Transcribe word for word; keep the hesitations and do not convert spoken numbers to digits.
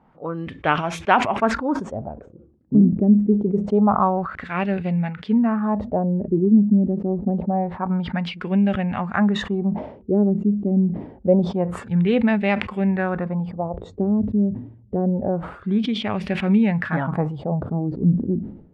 Und daraus darf auch was Großes erwachsen. Und ein ganz wichtiges Thema auch, gerade wenn man Kinder hat, dann begegnet mir das auch manchmal, haben mich manche Gründerinnen auch angeschrieben, ja, was ist denn, wenn ich jetzt im Nebenerwerb gründe oder wenn ich überhaupt starte, dann äh, fliege ich ja aus der Familienkrankenversicherung ja. raus. Und äh,